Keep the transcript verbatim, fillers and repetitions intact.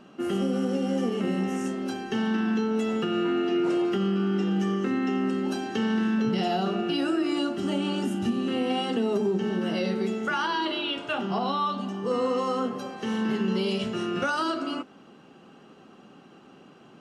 Now Uriel plays piano every Friday at the Hollywood, and they brought me